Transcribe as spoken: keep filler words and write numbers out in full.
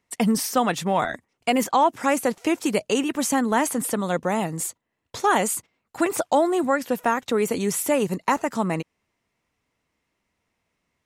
and so much more. And is all priced at fifty to eighty percent less than similar brands. Plus, Quince only works with factories that use safe and ethical manufacturing.